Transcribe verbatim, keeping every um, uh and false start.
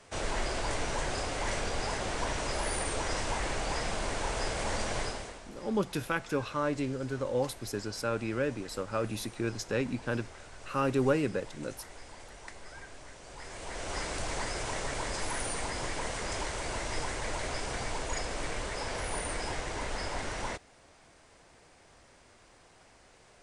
Almost de facto hiding under the auspices of Saudi Arabia. So how do you secure the state? You kind of hide away a bit, and that's